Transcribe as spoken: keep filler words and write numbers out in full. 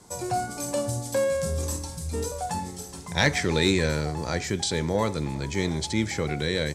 Actually, uh, I should say more than the Jane and Steve show today. I